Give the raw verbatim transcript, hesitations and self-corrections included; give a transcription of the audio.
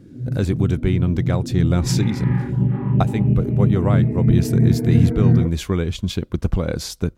as it would have been under Galtier last season. I think, but what you're right, Robbie, is that is that he's building this relationship with the players that